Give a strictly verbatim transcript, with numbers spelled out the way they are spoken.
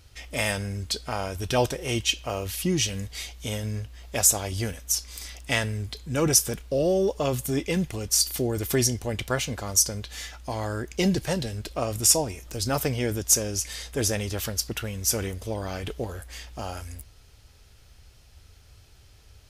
and uh, the delta H of fusion in S I units. And notice that all of the inputs for the freezing point depression constant are independent of the solute. There's nothing here that says there's any difference between sodium chloride or um,